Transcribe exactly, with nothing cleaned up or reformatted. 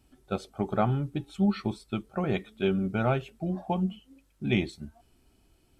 Das Programm bezuschusste Projekte im Bereich Buch und Lesen.